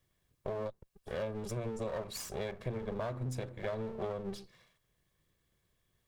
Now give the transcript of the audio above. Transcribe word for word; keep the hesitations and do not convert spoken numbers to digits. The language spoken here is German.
Und äh, wir sind dann so aufs äh, Kendrick Lamar Konzert gegangen und